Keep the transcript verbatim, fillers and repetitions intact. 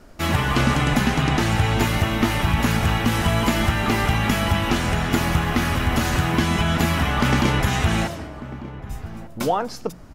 Once the